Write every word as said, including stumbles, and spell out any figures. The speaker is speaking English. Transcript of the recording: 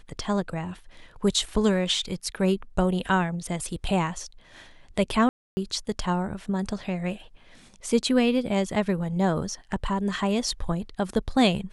the telegraph, which flourished its great bony arms as he passed. The Count reached the Tower of Montelheri, situated, as everyone knows, upon the highest point of the plain.